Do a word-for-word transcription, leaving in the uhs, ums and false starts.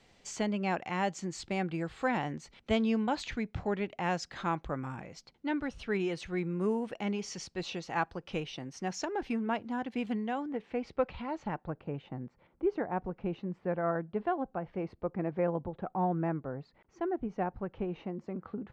sending out ads and spam to your friends, then you must report it as compromised. Number three is remove any suspicious applications. Now, some of you might not have even known that Facebook has applications. These are applications that are developed by Facebook and available to all members. Some of these applications include